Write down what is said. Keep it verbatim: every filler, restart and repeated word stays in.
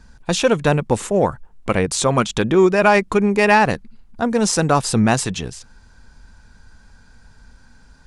I should have done it before, but I had so much to do that I couldn't get at it. I'm going to send off some messages.